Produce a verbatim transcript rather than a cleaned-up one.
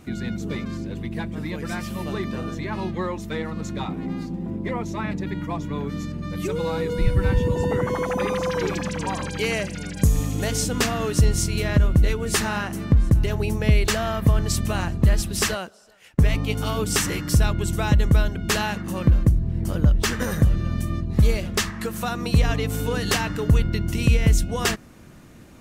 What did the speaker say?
is in space as we capture the international flavor of the Seattle World's Fair in the skies. Here are scientific crossroads that symbolize the international spirit of space and tomorrow. Yeah, met some hoes in Seattle, they was hot. Then we made love on the spot, that's what's up. Back in oh six, I was riding around the block. Hold up, hold up, hold up. Yeah, could find me out in Foot Locker with the D S one.